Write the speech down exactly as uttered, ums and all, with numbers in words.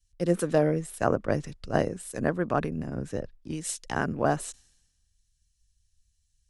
It is a very celebrated place, and everybody knows it, east and west.